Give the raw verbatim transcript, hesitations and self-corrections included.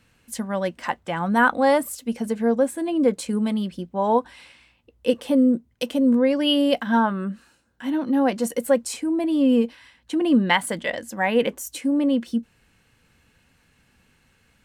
to really cut down that list, because if you're listening to too many people, it can it can really um I don't know, it just it's like too many too many messages, right? It's too many people